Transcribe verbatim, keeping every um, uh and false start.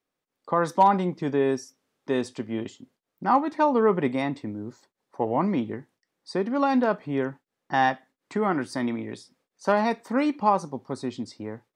corresponding to this distribution. Now we tell the robot again to move for one meter, so it will end up here at two hundred centimeters. So I had three possible positions here,